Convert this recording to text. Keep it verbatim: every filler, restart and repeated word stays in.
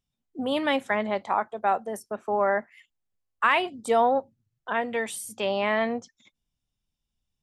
me and my friend had talked about this before. I don't understand